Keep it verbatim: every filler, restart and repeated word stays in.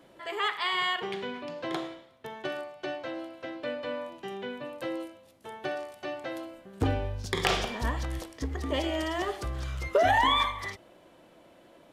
T H R. Hah? Dapat gak ya?